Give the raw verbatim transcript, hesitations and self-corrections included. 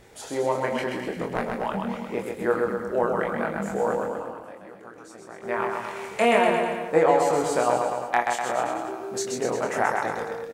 So you want to make sure you get the right one if you're ordering them for the one that you're purchasing right now. And they also sell extra mosquito attractant